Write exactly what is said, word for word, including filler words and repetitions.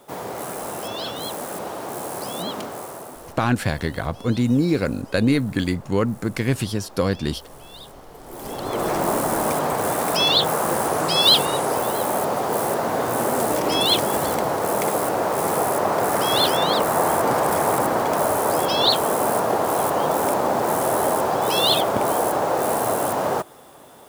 Bahnferkel gab und die Nieren daneben gelegt wurden, begriff ich es deutlich.